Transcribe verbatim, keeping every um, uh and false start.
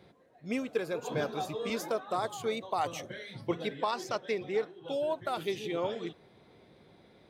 mil e trezentos metros de pista, taxiway e pátio, porque passa a atender toda a região